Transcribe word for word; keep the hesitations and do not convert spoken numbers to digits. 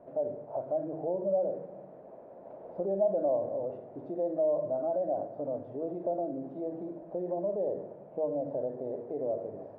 やはり破壊に葬られ、それまでの一連の流れがその十字架の道行きというもので表現されているわけです。